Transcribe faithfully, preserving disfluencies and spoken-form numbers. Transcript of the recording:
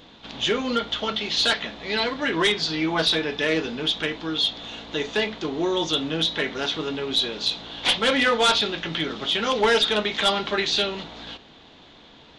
June twenty-second. You know, everybody reads the U S A Today, the newspapers. They think the world's a newspaper. That's where the news is. Maybe you're watching the computer, but you know where it's going to be coming pretty soon?